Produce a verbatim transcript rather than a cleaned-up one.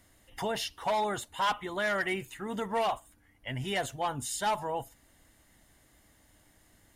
pushed Kohler's popularity through the roof, and he has won several